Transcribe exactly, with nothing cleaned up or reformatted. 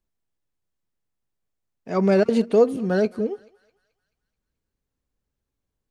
É o melhor de todos, o melhor que um?